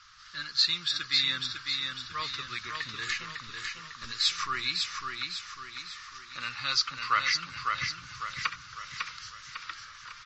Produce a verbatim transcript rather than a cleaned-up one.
And it seems and to be seems in to be in relatively good relatively condition, condition, and it's free, free, free, free, and it has compression, compression, compression.